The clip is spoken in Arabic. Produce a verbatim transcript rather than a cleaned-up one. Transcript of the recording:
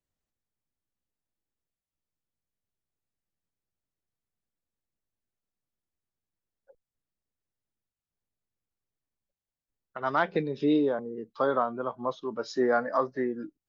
انا معاك ان في يعني الطايره عندنا في مصر، بس يعني قصدي